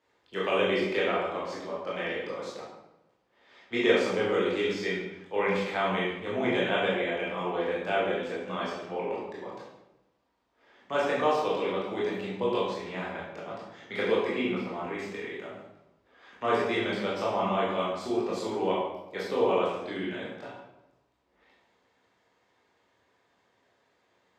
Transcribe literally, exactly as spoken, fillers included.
joka levisi keväällä kaksituhattaneljätoista. Videossa Beverly Hillsin, Orange Countyn ja muiden äveriäiden alueiden täydelliset naiset vollottivat. Naisten kasvot olivat kuitenkin botoksin jähmettämät, mikä tuotti kiinnostavan ristiriidan. Naiset ilmeisivät samaan aikaan suurta surua ja stoalaista tyyneyttä.